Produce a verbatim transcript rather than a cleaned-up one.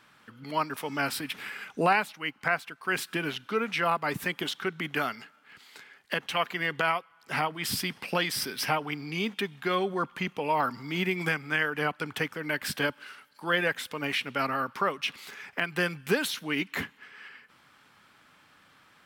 Wonderful message. Last week, Pastor Chris did as good a job, I think, as could be done at talking about how we see places, how we need to go where people are, meeting them there to help them take their next step. Great explanation about our approach. And then this week,